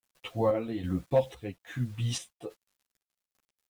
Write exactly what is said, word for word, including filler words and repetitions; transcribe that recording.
toile et le portrait cubiste